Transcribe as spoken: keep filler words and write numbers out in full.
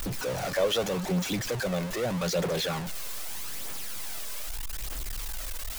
a causa del conflicte que manté amb Azerbaidjan.